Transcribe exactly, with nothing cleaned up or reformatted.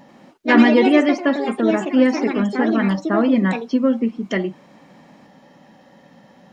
La mayoría de estas fotografías se conservan hasta hoy en archivos digitalizados.